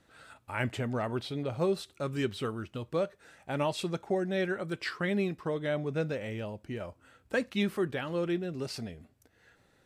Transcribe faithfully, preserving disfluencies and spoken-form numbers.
I'm Tim Robertson, the host of the Observer's Notebook, and also the coordinator of the training program within the A L P O. Thank you for downloading and listening.